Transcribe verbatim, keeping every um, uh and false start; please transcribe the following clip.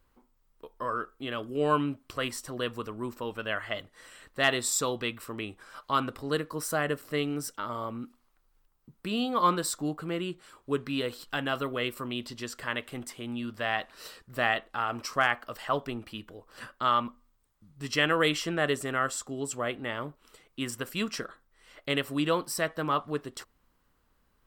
or, you know, warm place to live with a roof over their head. That is so big for me. On the political side of things, um, being on the school committee would be a, another way for me to just kind of continue that that um, track of helping people. Um, the generation that is in our schools right now is the future. And if we don't set them up with the